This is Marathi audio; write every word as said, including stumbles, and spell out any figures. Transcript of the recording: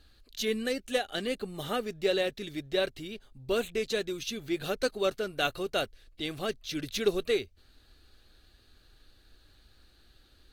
चेन्नईतल्या अनेक महाविद्यालयातील विद्यार्थी बस डेच्या दिवशी विघातक वर्तन दाखवतात तेव्हा चिडचिड होते.